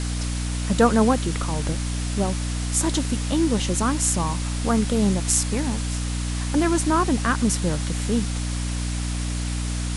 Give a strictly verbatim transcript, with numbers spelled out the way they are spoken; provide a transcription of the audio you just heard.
I don't know what you'd called it. Well, such of the English as I saw weren't gay enough spirits, and there was not an atmosphere of defeat.